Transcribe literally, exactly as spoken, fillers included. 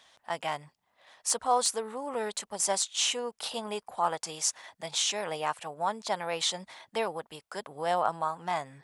Again, suppose the ruler to possess true kingly qualities, then surely after one generation there would be goodwill among men.